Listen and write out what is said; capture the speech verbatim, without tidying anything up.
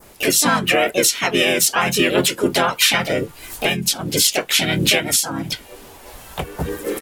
Cassandra is Javier's ideological dark shadow, bent on destruction and genocide.